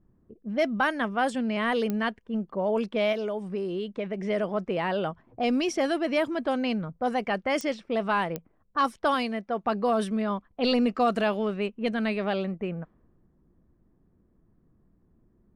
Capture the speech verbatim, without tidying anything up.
δεν πάνε να βάζουν οι άλλοι Nat King Cole και ελ ο βι και δεν ξέρω εγώ τι άλλο. Εμείς εδώ, παιδιά, έχουμε τον Νίνο, το δεκατέσσερις Φλεβάρι. Αυτό είναι το παγκόσμιο ελληνικό τραγούδι για τον Άγιο Βαλεντίνο.